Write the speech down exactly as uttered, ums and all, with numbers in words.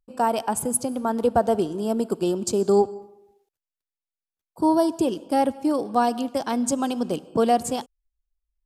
കാരെ assistant മന്ത്രി പദവിയിൽ നിയമിക്കുകയും ചെയ്തു. കുവൈറ്റിൽ കർഫ്യൂ വൈകിട്ട് അഞ്ച് മണി മുതൽ പുലർച്ചെ